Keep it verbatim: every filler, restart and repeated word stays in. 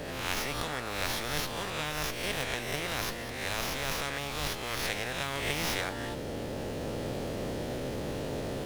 Gracias amigos por seguir esta noticia.